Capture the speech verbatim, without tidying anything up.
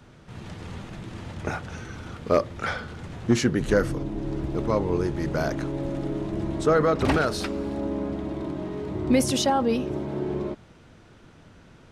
Well, you should be careful. He'll probably be back. Sorry about the mess. Mister Shelby.